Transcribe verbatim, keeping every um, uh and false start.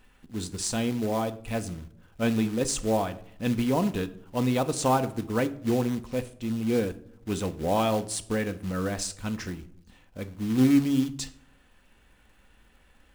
was the same wide chasm, only less wide, and beyond it, on the other side of the great yawning cleft in the earth, was a wild spread of morass country, a gloomy t-